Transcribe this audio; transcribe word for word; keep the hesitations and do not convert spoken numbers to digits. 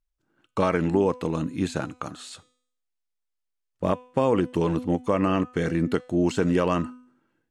Karin Luotolan isän kanssa. Pappa oli tuonut mukanaan perintökuusenjalan,